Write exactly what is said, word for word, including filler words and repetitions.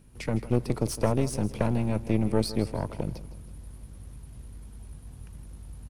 in political studies and planning at the University of Auckland.